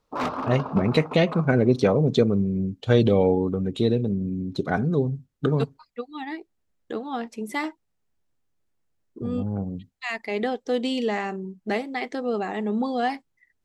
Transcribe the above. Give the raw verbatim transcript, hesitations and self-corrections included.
Đấy, bản cắt cát có phải là cái chỗ mà cho mình thuê đồ đồ này kia để mình chụp ảnh luôn đúng Đúng, không? đúng rồi đấy. Đúng rồi, chính xác. Ừ, Ồ, là cái đợt tôi đi là đấy nãy tôi vừa bảo là nó mưa ấy,